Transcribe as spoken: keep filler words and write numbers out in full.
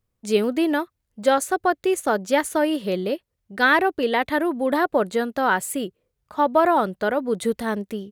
ଯେଉଁଦିନ ଯଶପତି ଶଯ୍ୟାଶୟୀ ହେଲେ, ଗାଁର ପିଲାଠାରୁ ବୁଢ଼ା ପର୍ଯ୍ୟନ୍ତ ଆସି, ଖବର ଅନ୍ତର ବୁଝୁଥାନ୍ତି ।